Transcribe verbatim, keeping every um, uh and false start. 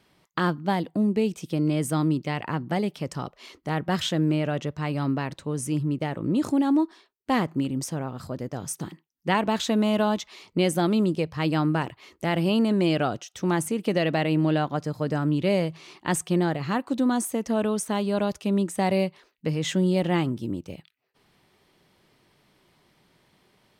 اول اون بیتی که نظامی در اول کتاب در بخش معراج پیامبر توضیح میده رو میخونم و بعد میریم سراغ خود داستان. در بخش معراج نظامی میگه پیامبر در حین معراج تو مسیر که داره برای ملاقات خدا میره، از کنار هر کدوم از ستاره و سیارات که میگذره بهشون یه رنگی میده.